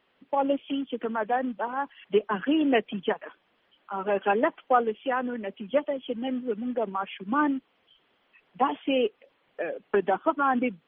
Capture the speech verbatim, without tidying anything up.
پالیسي چې کومه ده د هغې نتیجه ده. هغه غلط پالیسیانو نتیجه ده چې نن زموږ ماشومان داسې په دغه باندې